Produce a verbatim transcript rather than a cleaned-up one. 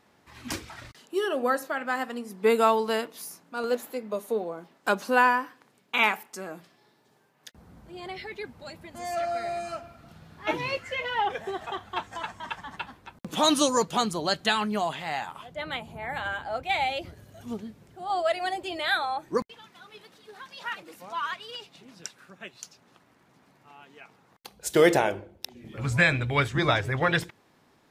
You know the worst part about having these big old lips? My lipstick before. Apply after. Leanne, I heard your boyfriend's a stripper. I hate you! Rapunzel, Rapunzel, let down your hair. Let down my hair? Uh, okay. Cool, what do you want to do now? Rap you don't know me, but can you help me hide this body? Jesus Christ. Uh, yeah. Story time. It was then the boys realized they weren't as